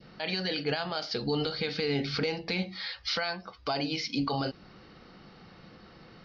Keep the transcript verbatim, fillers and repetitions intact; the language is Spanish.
Secretario del Grama, segundo jefe del frente, Frank París y comandante